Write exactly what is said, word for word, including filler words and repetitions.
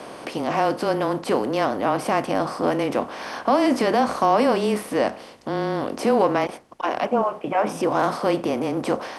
品，还有做那种酒酿，然后夏天喝那种，然后我就觉得好有意思。嗯，其实我蛮，而且我比较喜欢喝一点点酒，